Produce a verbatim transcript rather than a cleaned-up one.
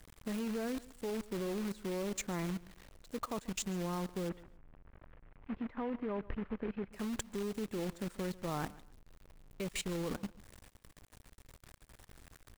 So he rode forth with all his royal train to the cottage in the wild wood, and he told the old people that he had come to woo their daughter for his bride, if she were willing.